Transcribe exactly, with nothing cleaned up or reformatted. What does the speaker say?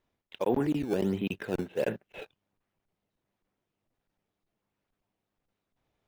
Only when he consents.